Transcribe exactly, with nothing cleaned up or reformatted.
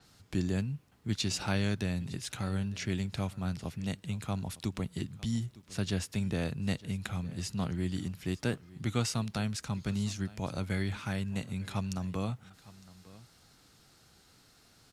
billion, which is higher than its current trailing twelve months of net income of two point eight billion, suggesting that net income is not really inflated, because sometimes companies report a very high net income number